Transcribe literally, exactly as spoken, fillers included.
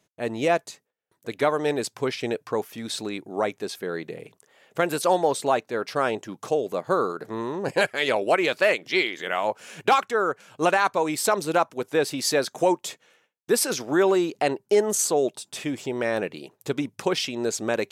And yet, the government is pushing it profusely right this very day. Friends, it's almost like they're trying to cull the herd. Hmm? you know, what do you think? Geez, you know. Doctor Ladapo, he sums it up with this. He says, quote, "This is really an insult to humanity to be pushing this medication